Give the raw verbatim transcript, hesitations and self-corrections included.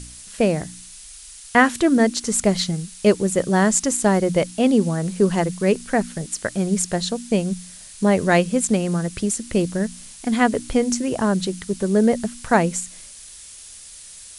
Fair. After much discussion, it was at last decided that anyone who had a great preference for any special thing might write his name on a piece of paper and have it pinned to the object with the limit of price